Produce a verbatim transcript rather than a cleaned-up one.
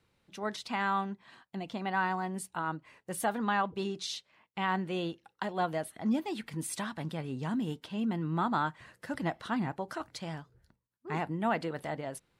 Georgetown in the Cayman Islands, um, the Seven Mile Beach, and the, I love this. And then you can stop and get a yummy Cayman Mama coconut pineapple cocktail. Ooh. I have no idea what that is.